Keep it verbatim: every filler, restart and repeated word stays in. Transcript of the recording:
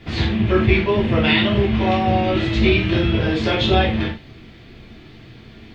for people from animal claws, teeth, and uh, such like.